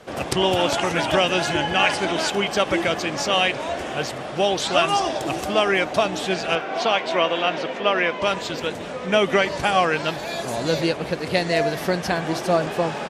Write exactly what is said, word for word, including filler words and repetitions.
Applause from his brothers and a nice little sweet uppercut inside as Walsh lands a flurry of punches, uh, Sykes rather lands a flurry of punches, but no great power in them. Oh, lovely uppercut again there with the front hand this time from